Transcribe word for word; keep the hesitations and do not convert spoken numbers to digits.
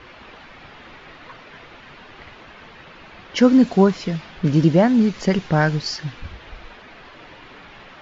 Черный кофе, деревянный царь паруса.